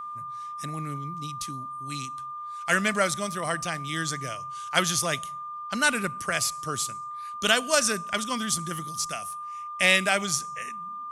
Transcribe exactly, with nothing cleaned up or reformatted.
and when we need to weep. I remember I was going through a hard time years ago. I was just like, I'm not a depressed person, but I was a, I was going through some difficult stuff. And I was